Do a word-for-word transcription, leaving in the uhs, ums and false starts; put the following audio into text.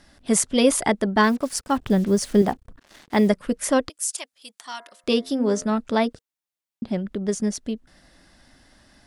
His place at the Bank of Scotland was filled up, and the quixotic step he thought of taking was not likely to lead him to business people.